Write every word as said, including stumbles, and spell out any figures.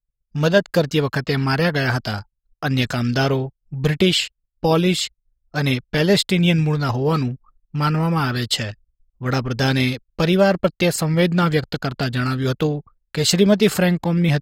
મદદ કરતી વખતે માર્યા ગયા હતા. અન્ય કામદારો બ્રિટિશ, પોલિશ અને પેલેસ્ટિનિયન મૂળના હોવાનું માનવામાં આવે છે. વડાપ્રધાને પરિવાર પ્રત્યે સંવેદના વ્યક્ત કરતા જણાવ્યું હતું કે શ્રીમતી ફ્રેન્કોમની